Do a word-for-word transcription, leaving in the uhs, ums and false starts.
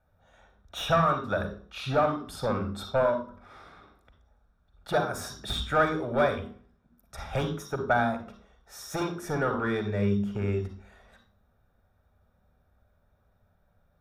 Chandler jumps on top, just straight away, takes the back, sinks in a rear naked.